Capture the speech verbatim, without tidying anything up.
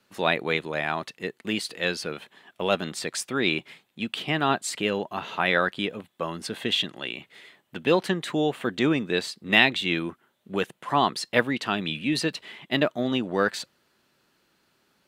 Lightwave layout, at least as of eleven point six three, you cannot scale a hierarchy of bones efficiently. The built-in tool for doing this nags you with prompts every time you use it, and it only works